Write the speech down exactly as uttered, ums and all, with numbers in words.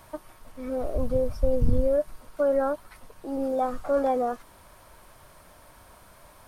De ses yeux brûlants, il la condamna.